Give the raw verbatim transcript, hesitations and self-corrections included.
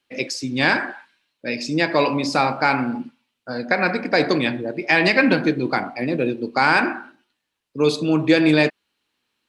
X-nya, X-nya kalau misalkan, kan nanti kita hitung ya, berarti L-nya kan sudah ditentukan, L-nya sudah ditentukan, terus kemudian nilai